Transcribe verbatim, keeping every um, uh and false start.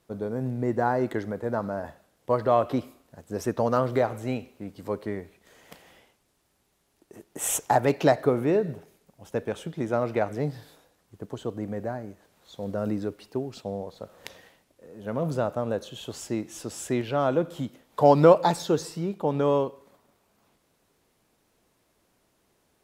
me donnait une médaille que je mettais dans ma poche de hockey. Elle disait, c'est ton ange gardien qui va que... Avec la COVID, on s'est aperçu que les anges gardiens n'étaient pas sur des médailles. Ils sont dans les hôpitaux. Sont... J'aimerais vous entendre là-dessus, sur ces, sur ces gens-là qui, qu'on a associés, qu'on a